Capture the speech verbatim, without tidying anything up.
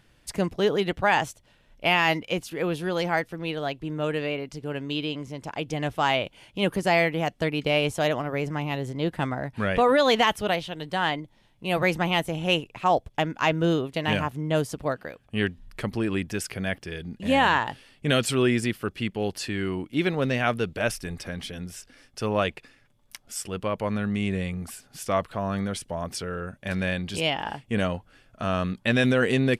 was completely depressed. And it's it was really hard for me to like be motivated to go to meetings and to identify, you know, because I already had thirty days, so I didn't want to raise my hand as a newcomer. Right. But really, that's what I should have done. You know, raise my hand and say, "Hey, help! I'm I moved and yeah. I have no support group." You're completely disconnected. And, yeah. You know, it's really easy for people to, even when they have the best intentions, to like slip up on their meetings, stop calling their sponsor, and then just, yeah. you know. Um, and then they're in the